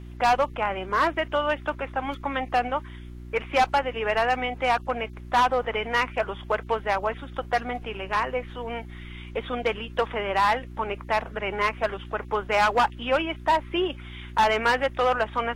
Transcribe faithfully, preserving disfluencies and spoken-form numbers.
que además de todo esto que estamos comentando, el CIAPA deliberadamente ha conectado drenaje a los cuerpos de agua. Eso es totalmente ilegal, es un es un delito federal conectar drenaje a los cuerpos de agua, y hoy está así. Además de todas las zonas